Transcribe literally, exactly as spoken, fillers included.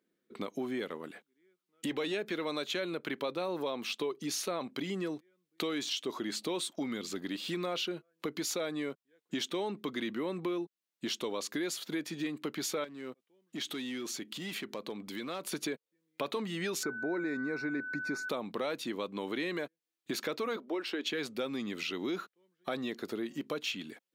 уверовали. Ибо я первоначально преподал вам, что и сам принял, то есть, что Христос умер за грехи наши, по Писанию, и что Он погребен был, и что воскрес в третий день по Писанию, и что явился Кифе, потом двенадцати, потом явился более нежели пятистам братьев в одно время, из которых большая часть до ныне в живых, а некоторые и почили.